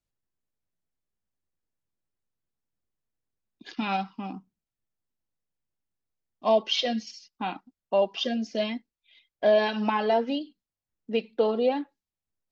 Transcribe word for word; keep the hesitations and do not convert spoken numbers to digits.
हाँ हाँ। ऑप्शंस। हाँ, ऑप्शंस हैं, अ, मालावी, विक्टोरिया,